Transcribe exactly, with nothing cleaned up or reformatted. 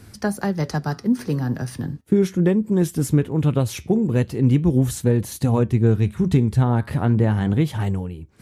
das Allwetterbad in Flingern öffnen. Für Studenten ist es mitunter das Sprungbrett in die Berufswelt, der heutige Recruiting-Tag an der Heinrich-Heine-Uni.